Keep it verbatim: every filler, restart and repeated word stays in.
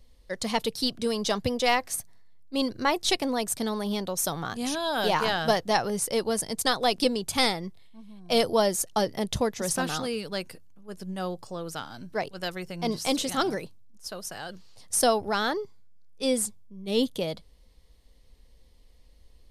or to have to keep doing jumping jacks. I mean, my chicken legs can only handle so much. Yeah, yeah. yeah. But that was, it wasn't, it's not like give me ten. Mm-hmm. It was a, a torturous Especially, amount. like, with no clothes on. Right. With everything. And, just, and she's yeah, hungry. It's so sad. So Ron is naked.